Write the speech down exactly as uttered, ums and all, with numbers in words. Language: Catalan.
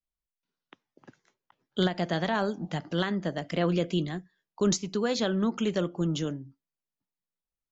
La catedral, de planta de creu llatina, constitueix el nucli del conjunt.